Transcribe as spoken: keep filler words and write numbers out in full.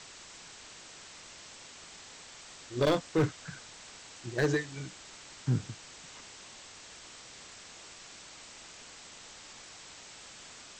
الله انت عايزه ايه دلوقتي؟